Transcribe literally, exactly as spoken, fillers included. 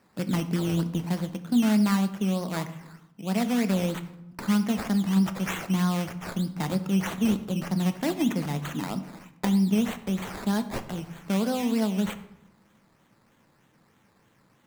It might be because of the coumarin molecule or whatever it is. Tonka sometimes just smells synthetically sweet in some of the fragrances I smell. And this is such a photorealistic